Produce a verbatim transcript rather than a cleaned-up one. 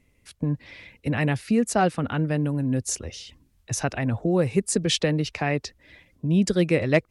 in einer Vielzahl von Anwendungen nützlich. Es hat eine hohe Hitzebeständigkeit, niedrige Elektro-